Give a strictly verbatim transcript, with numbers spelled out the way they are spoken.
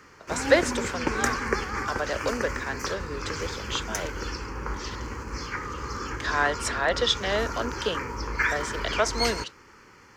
Was willst du von mir? Aber der Unbekannte hüllte sich in Schweigen. Karl zahlte schnell und ging, weil es ihm etwas mulmig